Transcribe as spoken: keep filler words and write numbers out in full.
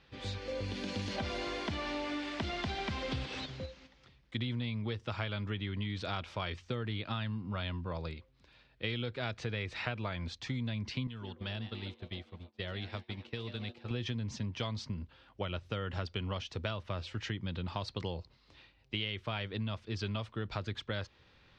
Good evening. With the Highland Radio News at five thirty, I'm Ryan Brawley. A look at today's headlines. Two nineteen-year-old men believed to be from Derry have been killed in a collision in St Johnstone, while a third has been rushed to Belfast for treatment in hospital. The A five Enough is Enough group has expressed